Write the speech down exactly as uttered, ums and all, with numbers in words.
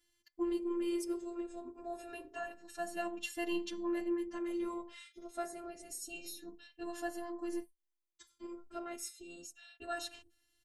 Comigo mesmo, eu vou me vou me movimentar, eu vou fazer algo diferente, eu vou me alimentar melhor, eu vou fazer um exercício, eu vou fazer uma coisa que eu nunca mais fiz. Eu acho que